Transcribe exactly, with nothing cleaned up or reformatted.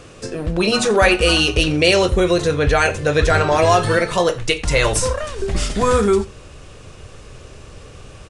We need to write a, a male equivalent to the vagina, the vagina monologue. We're gonna call it Dick Tales. Woohoo.